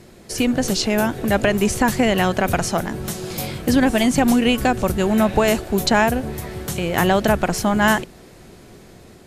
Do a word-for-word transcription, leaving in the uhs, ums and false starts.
Siempre se lleva un aprendizaje de la otra persona. Es una experiencia muy rica porque uno puede escuchar eh, a la otra persona.